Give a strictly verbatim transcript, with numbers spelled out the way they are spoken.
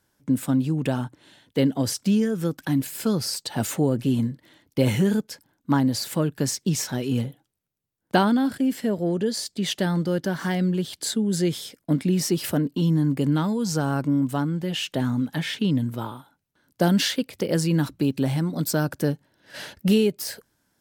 von Juda, denn aus dir wird ein Fürst hervorgehen, der Hirt meines Volkes Israel.« Danach rief Herodes die Sterndeuter heimlich zu sich und ließ sich von ihnen genau sagen, wann der Stern erschienen war. Dann schickte er sie nach Bethlehem und sagte: »Geht